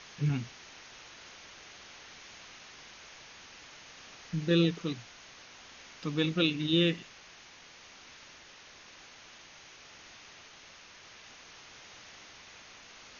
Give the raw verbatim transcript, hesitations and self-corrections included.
हम्म, बिल्कुल। तो बिल्कुल ये,